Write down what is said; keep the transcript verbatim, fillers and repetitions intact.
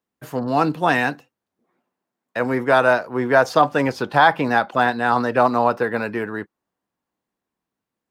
from one plant, and we've got a we've got something that's attacking that plant now, and they don't know what they're going to do to replace.